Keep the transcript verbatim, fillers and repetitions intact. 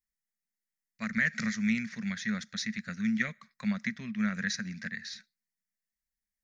Permet resumir informació específica d'un lloc com a títol d'una adreça d'interès.